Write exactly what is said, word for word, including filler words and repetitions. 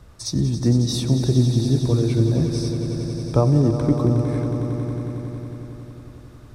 Six d'émissions télévisées pour la jeunesse, parmi les plus connues.